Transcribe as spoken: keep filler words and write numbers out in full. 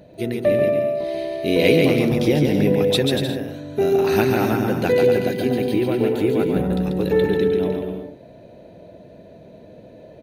ගෙනගෙන ඒ ඇයි මම කියන්නේ මේ වචන අහන්න අහන්න දකින්න දකින්න කියවන්න කියවන්න අප තුළ තිබෙනවා